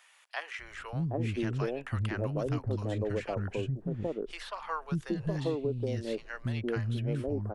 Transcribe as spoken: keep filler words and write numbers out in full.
As usual, as she had lighted her candle without closing her shutters. He saw her within as he had seen her many times before.